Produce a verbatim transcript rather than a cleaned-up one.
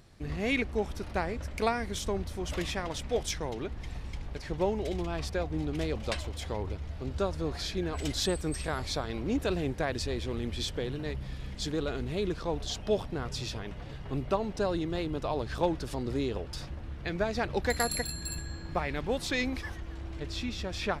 Een hele korte tijd klaargestoomd voor speciale sportscholen. Het gewone onderwijs telt niet meer mee op dat soort scholen. Want dat wil China ontzettend graag zijn. Niet alleen tijdens deze Olympische Spelen. Nee, ze willen een hele grote sportnatie zijn. Want dan tel je mee met alle groten van de wereld. En wij zijn... Oh, kijk uit, kijk. Bijna botsing. Het Xisha